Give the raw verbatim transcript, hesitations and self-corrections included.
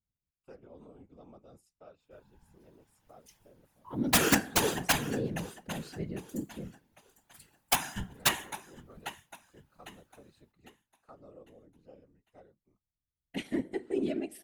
Tabii onu uygulamadan sipariş vereceksin. Yemek siparişlerini falan. Ama sen niye yemek sipariş veriyorsun ki? Yani böyle kanla karışık kan aromalı güzel yemekler yapın. Yemek